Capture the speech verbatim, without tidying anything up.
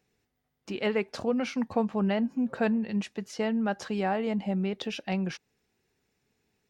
Die elektronischen Komponenten können in speziellen Materialien hermetisch eingeschlossen werden.